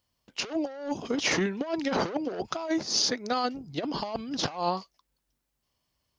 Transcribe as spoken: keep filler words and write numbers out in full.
早我去荃灣嘅享和街食晏飲下午茶